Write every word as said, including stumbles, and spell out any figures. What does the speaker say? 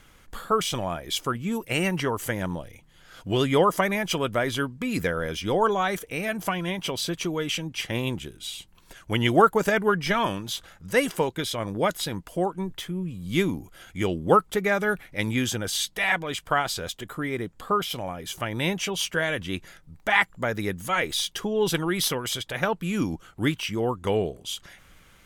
Personalized for you and your family. Will your financial advisor be there as your life and financial situation changes? When you work with Edward Jones, they focus on what's important to you. You'll work together and use an established process to create a personalized financial strategy backed by the advice, tools, and resources to help you reach your goals.